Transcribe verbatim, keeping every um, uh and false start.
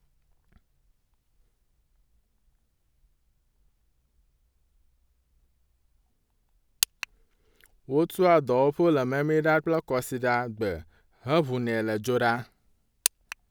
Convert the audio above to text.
Wotua dɔwɔƒewo le memiɖa kple kɔsiɖa gbe heʋunɛ le dzo ɖa.